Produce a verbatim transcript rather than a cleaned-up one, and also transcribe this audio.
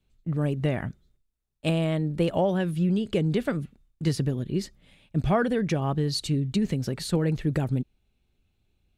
right there. And they all have unique and different disabilities. And part of their job is to do things like sorting through government